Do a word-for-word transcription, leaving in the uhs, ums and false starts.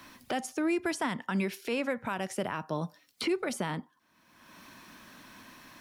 That's three percent on your favorite products at Apple, two percent